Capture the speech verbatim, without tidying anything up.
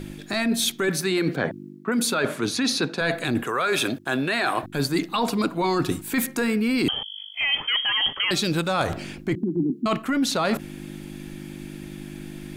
and spreads the impact. Crimsafe resists attack and corrosion and now has the ultimate warranty, fifteen years. Today, because if it's not Crimsafe,